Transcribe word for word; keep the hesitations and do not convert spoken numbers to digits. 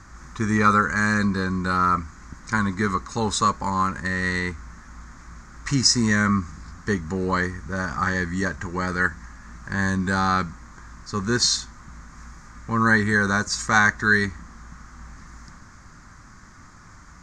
to the other end and uh, kind of give a close-up on a P C M big boy that I have yet to weather. And uh, so this one right here, that's factory.